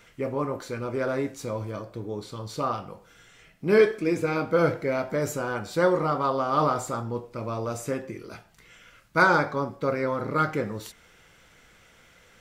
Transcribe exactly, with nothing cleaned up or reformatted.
Ja bonuksena vielä itseohjautuvuus on saanut. Nyt lisään pöhköä pesään seuraavalla alasammuttavalla setillä. Pääkonttori on rakennus.